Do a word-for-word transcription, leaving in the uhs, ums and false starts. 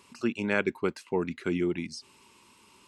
inadequate for the Coyotes.